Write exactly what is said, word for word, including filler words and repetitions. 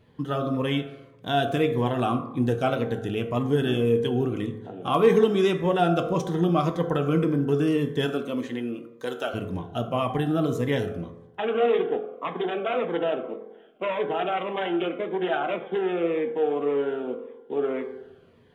மூன்றாவது முறை திரைக்கு வரலாம் இந்த காலகட்டத்திலே பல்வேறு ஊர்களில். அவைகளும் இதே போல் அந்த போஸ்டர்களும் அகற்றப்பட வேண்டும் என்பது தேர்தல் கமிஷனின் கருத்தாக இருக்குமா? அப்போ அப்படி இருந்தால் அது சரியாக இருக்குமா? அதுதான் இருக்கும். அப்படி வந்தால் அப்படிதான் இருக்கும். இப்போ சாதாரணமாக இங்கே இருக்கக்கூடிய அரசு இப்போ ஒரு ஒரு